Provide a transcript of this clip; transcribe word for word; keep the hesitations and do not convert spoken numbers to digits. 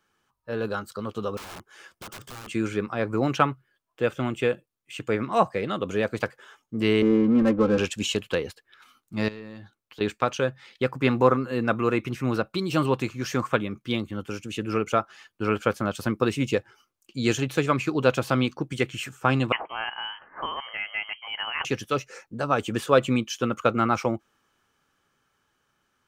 Elegancko, no to dobra. No to w tym momencie już wiem, a jak wyłączam, to ja w tym momencie się powiem, okej, okay, no dobrze, jakoś tak yy, nie najgorzej rzeczywiście tutaj jest. Yy, tutaj już patrzę. Ja kupiłem Born na Blu-ray pięć filmów za pięćdziesiąt złotych, już się chwaliłem, pięknie, no to rzeczywiście dużo lepsza, dużo lepsza cena. Czasami podeślijcie. Jeżeli coś wam się uda czasami kupić jakiś fajny czy coś, dawajcie, wysyłajcie mi, czy to na przykład na naszą